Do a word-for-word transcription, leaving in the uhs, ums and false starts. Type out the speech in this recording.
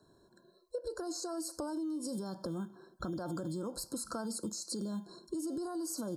и прекращалась в половине девятого, когда в гардероб спускались учителя и забирали свои